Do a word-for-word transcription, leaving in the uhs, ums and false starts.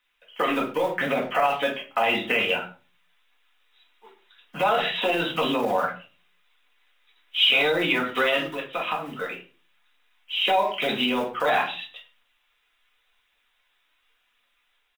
From the book of the prophet Isaiah. Thus says the Lord, share your bread with the hungry, shelter the oppressed,